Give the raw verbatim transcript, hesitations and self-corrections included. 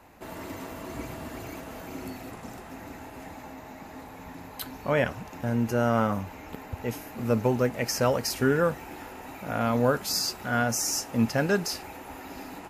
Oh yeah, and uh, if the Bulldog X L extruder uh, works as intended,